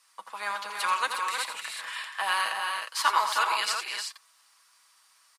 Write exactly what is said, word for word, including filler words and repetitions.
Opowiem o tym, gdzie można kupić książkę. Sam autor jest, jest